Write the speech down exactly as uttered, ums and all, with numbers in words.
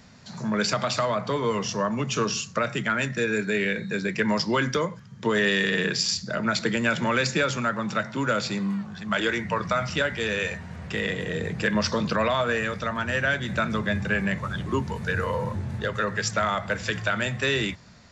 como les ha pasado a todos o a muchos prácticamente desde, desde que hemos vuelto, pues unas pequeñas molestias, una contractura sin, sin mayor importancia que, que, que hemos controlado de otra manera, evitando que entrene con el grupo, pero yo creo que está perfectamente y